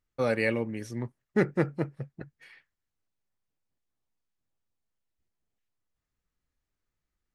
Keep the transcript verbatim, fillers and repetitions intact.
Daría lo mismo.